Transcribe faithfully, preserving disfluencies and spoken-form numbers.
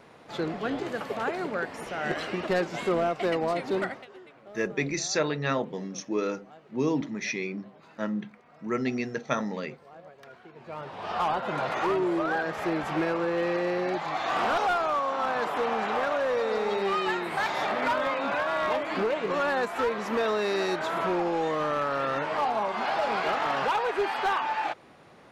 When did the fireworks start? You guys are still out there watching? Their biggest selling albums were World Machine and Running in the Family. Oh, that's a nice one. Ooh, Lessings Village. Oh, Lessings Village. Lessings Village for... Oh, man. Uh-oh. Why would you stop?